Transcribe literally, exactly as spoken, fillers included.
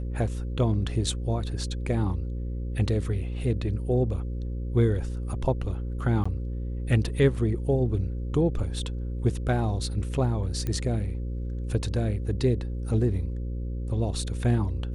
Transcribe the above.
hath donned his whitest gown, and every head in Alba weareth a poplar crown, and every Alban doorpost with boughs and flowers is gay, for today the dead are living, the lost are found.